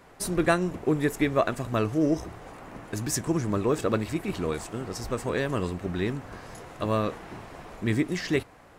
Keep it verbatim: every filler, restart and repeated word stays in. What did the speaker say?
begangen und jetzt gehen wir einfach mal hoch. Ist ein bisschen komisch, wenn man läuft, aber nicht wirklich läuft, ne? Das ist bei V R immer noch so ein Problem. Aber mir wird nicht schlecht.